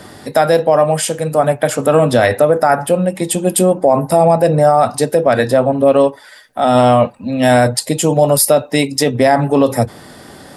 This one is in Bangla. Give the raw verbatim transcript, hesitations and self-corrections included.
তাদের পরামর্শ কিন্তু অনেকটা শুধানো যায়। তবে তার জন্য কিছু কিছু পন্থা আমাদের নেওয়া যেতে পারে, যেমন ধরো আহ উম, আহ, কিছু মনস্তাত্ত্বিক যে ব্যায়ামগুলো থাকে